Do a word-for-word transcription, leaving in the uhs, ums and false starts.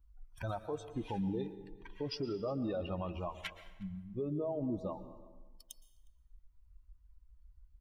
Quand la fosse fut comblée, Fauchelevent dit à Jean Valjean: « Venons-nous-en. »